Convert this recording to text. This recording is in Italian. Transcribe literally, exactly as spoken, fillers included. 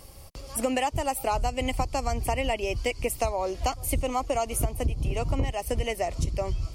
Sgomberata la strada, venne fatto avanzare l'ariete, che stavolta si fermò però a distanza di tiro come il resto dell'esercito.